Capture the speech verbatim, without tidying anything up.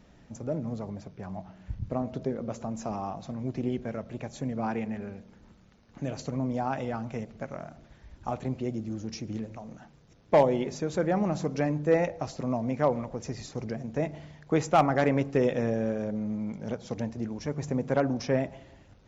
dannosa, come sappiamo, però tutte abbastanza, sono utili per applicazioni varie nel, nell'astronomia e anche per altri impieghi di uso civile non. Poi, se osserviamo una sorgente astronomica o una qualsiasi sorgente, questa magari emette, eh, sorgente di luce, questa emetterà luce